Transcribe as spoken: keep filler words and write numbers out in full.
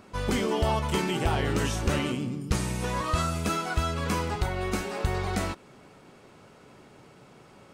We'll walk in the Irish rain.